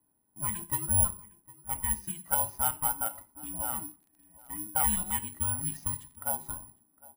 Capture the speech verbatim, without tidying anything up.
Wellington Road, courtesy Khalsa Anak Dewan and Biomedical Research Council.